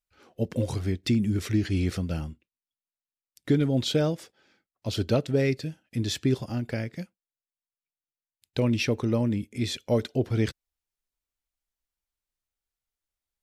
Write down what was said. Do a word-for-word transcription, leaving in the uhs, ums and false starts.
op ongeveer tien uur vliegen hier vandaan. Kunnen we onszelf, als we dat weten, in de spiegel aankijken? Tony Chocolonely is ooit opgericht